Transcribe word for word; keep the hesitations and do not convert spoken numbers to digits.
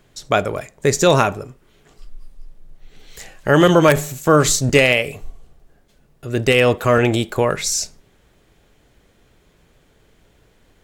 by the way. They still have them. I remember my first day of the Dale Carnegie course.